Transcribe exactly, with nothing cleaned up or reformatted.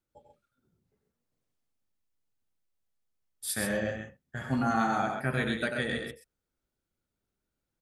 Sí, es una carrerita que